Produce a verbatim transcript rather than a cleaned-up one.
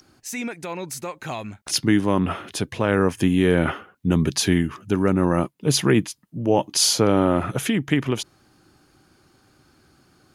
See mcdonalds dot com. Let's move on to Player of the Year, number two, the runner-up. Let's read what uh, a few people have